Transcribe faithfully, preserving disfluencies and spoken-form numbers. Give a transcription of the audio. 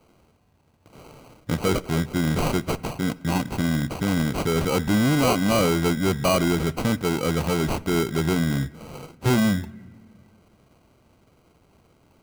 Especially to, to, to, to, to, because I do not know that your body is a temple of the Holy Spirit within you.